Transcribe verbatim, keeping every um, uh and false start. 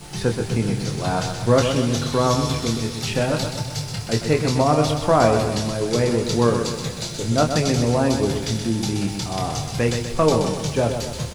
said the phoenix at last, brushing the crumbs from its chest. I take a modest pride in my way with words, but nothing in the language can do these uh, fake poems justice.